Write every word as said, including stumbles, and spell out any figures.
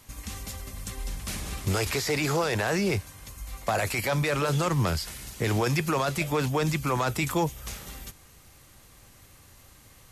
No hay que ser hijo de nadie. ¿Para qué cambiar las normas? El buen diplomático es buen diplomático